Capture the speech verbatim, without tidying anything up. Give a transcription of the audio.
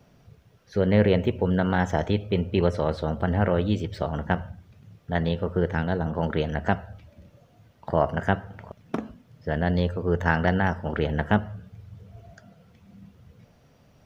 ส่วนในเหรียญที่ผมนำมาสาธิตเป็นปีพ.ศ. สองพันห้าร้อยยี่สิบสองนะครับด้านนี้ก็คือทางด้านหลังของเหรียญนะครับขอบนะครับส่วนด้านนี้ก็คือทางด้านหน้าของเหรียญนะครับ